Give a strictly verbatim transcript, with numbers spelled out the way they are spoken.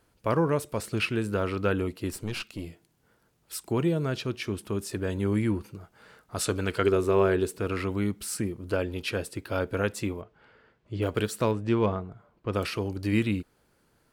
Пару раз послышались даже далекие смешки. Вскоре я начал чувствовать себя неуютно, особенно когда залаяли сторожевые псы в дальней части кооператива. Я привстал с дивана, подошел к двери.